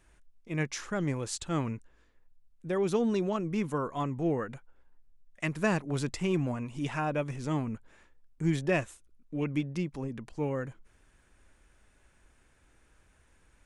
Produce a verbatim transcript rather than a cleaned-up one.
in a tremulous tone. There was only one beaver on board, and that was a tame one he had of his own, whose death would be deeply deplored.